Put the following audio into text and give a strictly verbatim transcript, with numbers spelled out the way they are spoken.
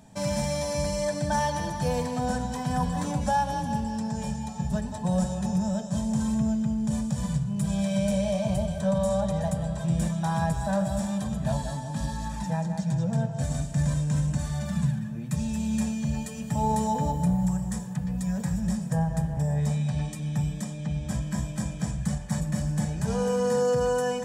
Nắng trên mơn theo khi vắng người vẫn còn mưa tuôn, nghe gió lạnh về mà sao xin lòng chan chứa tình thương. Người đi phố buồn nhớ thương gian đầy. Người ơi